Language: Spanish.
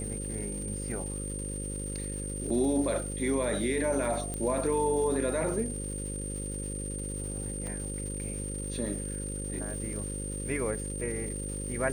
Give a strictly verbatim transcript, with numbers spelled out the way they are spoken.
tiene que inició? Uh, partió ayer a las cuatro de la tarde. Ah, ya, ok, ok. Sí. Ah, digo, digo, este, igual